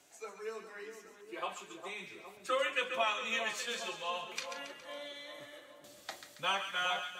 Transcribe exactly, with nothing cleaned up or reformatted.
It's a real grease. It helps with the danger. Throw it in the pot and hear it sizzle, Mom. Knock, knock.